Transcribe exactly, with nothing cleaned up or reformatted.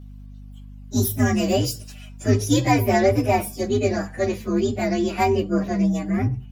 ایسنا نوشت ترکیه بر ضرورت دستیابی به راهکار فوری برای حل بحران یمن